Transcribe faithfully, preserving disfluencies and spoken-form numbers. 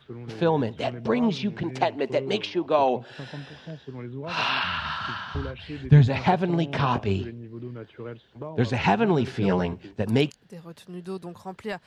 fulfillment, that brings you contentment, that makes you go, ah, there's a heavenly copy. There's a heavenly feeling that makes... Des retenues d'eau donc remplies à